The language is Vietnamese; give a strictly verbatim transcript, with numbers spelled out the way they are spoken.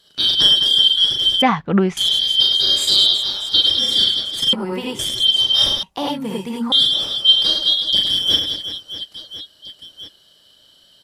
Chả có đôi quý vị. Em về tinh hồn.